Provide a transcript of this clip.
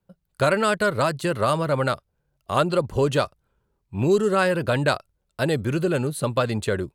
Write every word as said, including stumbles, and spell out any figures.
కరనాట రాజ్య రామ రమణ, ఆంధ్ర భోజ, మూరు రాయర గండ అనే బిరుదులను సంపాదించాడు.